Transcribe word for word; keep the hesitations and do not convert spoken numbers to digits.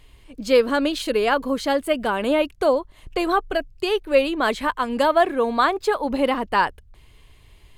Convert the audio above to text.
जेव्हा मी श्रेया घोषालचे गाणे ऐकतो तेव्हा प्रत्येक वेळी माझ्या अंगावर रोमांच उभे राहतात.